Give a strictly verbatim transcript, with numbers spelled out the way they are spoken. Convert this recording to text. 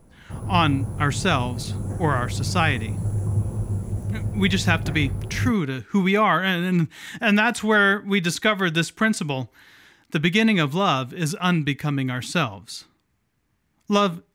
on ourselves or our society. We just have to be true to who we are. And, and, and that's where we discovered this principle. The beginning of love is unbecoming ourselves. Love